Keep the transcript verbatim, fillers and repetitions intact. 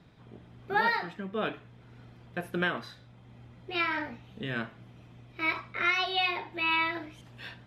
Bug. What? There's no bug. That's the mouse. Mouse. Yeah. I, I am mouse.